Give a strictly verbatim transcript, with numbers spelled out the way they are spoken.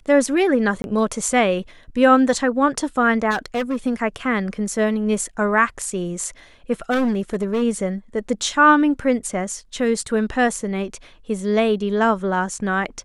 There is really nothing more to say, beyond that I want to find out everything I can concerning this Araxes, if only for the reason that the charming princess chose to impersonate his lady love last night.